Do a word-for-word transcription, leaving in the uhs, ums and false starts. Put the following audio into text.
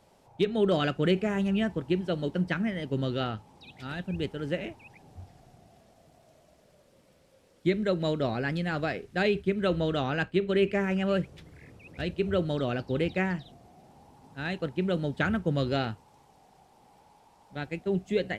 Kiếm màu đỏ là của đê ca anh em nhé, còn kiếm dòng màu tăng trắng này là của em giê. Đấy, phân biệt cho nó dễ. Kiếm rồng màu đỏ là như nào vậy? Đây, kiếm rồng màu đỏ là kiếm của đê ca anh em ơi. Đấy, kiếm rồng màu đỏ là của đê ca. Đấy, còn kiếm rồng màu trắng là của em giê. Và cái câu chuyện tại